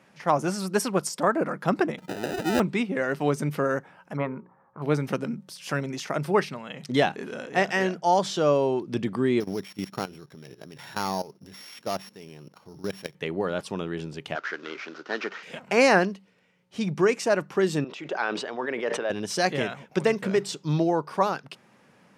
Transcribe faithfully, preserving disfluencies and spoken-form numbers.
Charles, this is this is what started our company. We wouldn't be here if it wasn't for, I mean, if it wasn't for them streaming these, unfortunately. Yeah. Uh, yeah and and yeah. also the degree of which these crimes were committed. I mean, how disgusting and horrific they were. That's one of the reasons it captured the nation's attention. Yeah. And he breaks out of prison two times, and we're going to get to that in a second, yeah, but then commits more crime.